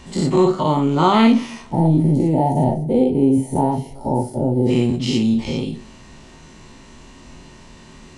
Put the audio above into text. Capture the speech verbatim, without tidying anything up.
to book online, and you can do that at bit.ly slash cost of living G P.